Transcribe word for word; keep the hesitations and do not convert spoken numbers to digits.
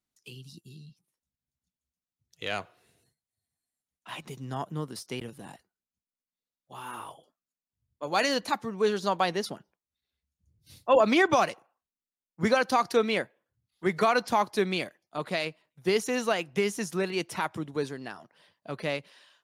eighty E T H. Yeah. I did not know the state of that. Wow. But why did the Taproot Wizards not buy this one? Oh, Amir bought it. We got to talk to Amir. We got to talk to Amir. Okay. This is like, this is literally a Taproot Wizard now. Okay.